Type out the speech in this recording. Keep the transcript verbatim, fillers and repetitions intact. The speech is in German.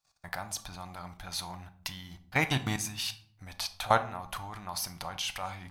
einer ganz besonderen Person, die regelmäßig mit tollen Autoren aus dem deutschsprachigen